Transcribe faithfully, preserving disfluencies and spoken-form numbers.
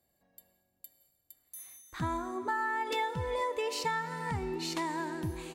跑马溜溜的山上